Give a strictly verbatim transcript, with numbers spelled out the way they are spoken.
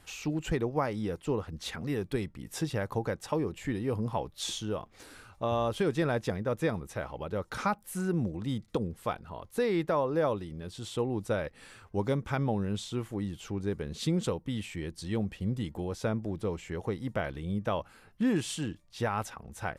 酥脆的外衣啊做了很强烈的对比，吃起来口感超有趣的，又很好吃啊。呃，所以我今天来讲一道这样的菜，好吧，叫咖滋牡蛎冻饭哈。这一道料理呢是收录在我跟潘蒙仁师傅一起出这本新手必学，只用平底锅三步骤学会一百零一道日式家常菜。